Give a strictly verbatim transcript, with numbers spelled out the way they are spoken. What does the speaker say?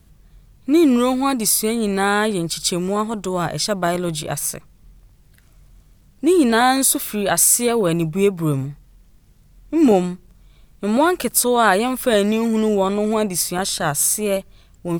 Ne nnuro ho adesua nyinaa yɛ nkyekyɛmu ahodoɔ a ɛhyɛ biology ase. Ne nyinaa nso firi aseɛ wɔ anibuebere mu. Mmom, mmoa nketewa a yɛmfa ani nhunu wɔn no ho adesua hyɛ aseɛ wɔ